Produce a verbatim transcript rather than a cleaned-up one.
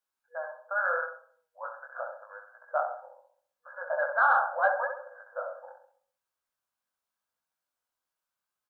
And third, was the customer successful? And if not, why weren't you successful?